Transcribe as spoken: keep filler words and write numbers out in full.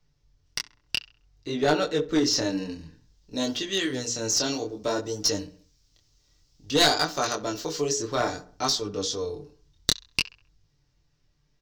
Ewiano equation na ntwibi rensansan wo baba bi nchen. Dua afa haban foforo si ho a aso do so.